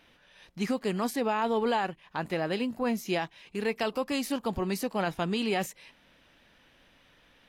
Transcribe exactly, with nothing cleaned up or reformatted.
Dijo que no se va a doblar ante la delincuencia y recalcó que hizo el compromiso con las familias